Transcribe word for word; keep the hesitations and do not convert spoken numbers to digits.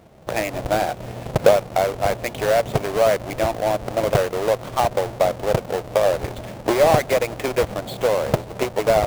pain in that. But I, I think you're absolutely right. We don't want the military to look hobbled by political authorities. We are getting two different stories. The people down